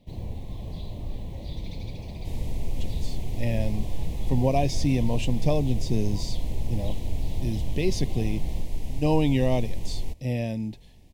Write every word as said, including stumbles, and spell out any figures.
And from what I see, emotional intelligence is, you know, is basically knowing your audience and